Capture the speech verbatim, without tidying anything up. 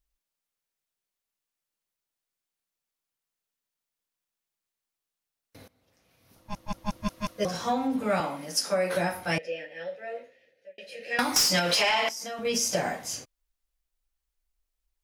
It's Homegrown. It's choreographed by Dan Eldred. thirty-two counts, no tags, no restarts.